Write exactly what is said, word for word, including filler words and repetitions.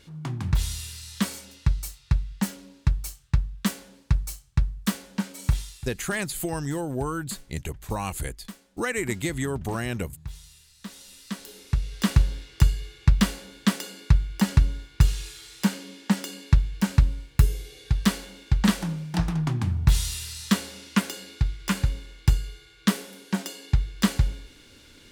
that transform your words into profit. Ready to give your brand of